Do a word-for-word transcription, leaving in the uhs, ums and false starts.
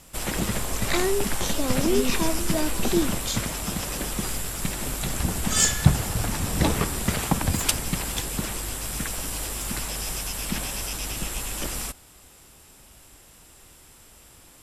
And can we have the peach?